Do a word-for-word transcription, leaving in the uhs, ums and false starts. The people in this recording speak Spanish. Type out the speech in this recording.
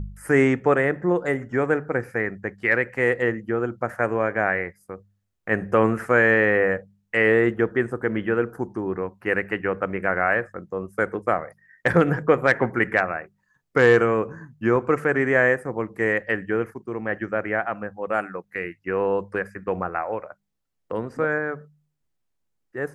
Si, por ejemplo, el yo del presente quiere que el yo del pasado haga eso, entonces eh, yo pienso que mi yo del futuro quiere que yo también haga eso. Entonces, tú sabes, es una cosa complicada ahí. Pero yo preferiría eso porque el yo del futuro me ayudaría a mejorar lo que yo estoy haciendo mal ahora. Entonces,